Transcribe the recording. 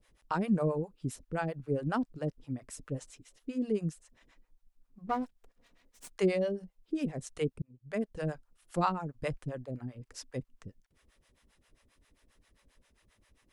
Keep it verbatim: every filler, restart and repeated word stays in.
I know his pride will not let him express his feelings, but still he has taken it better, far better than I expected.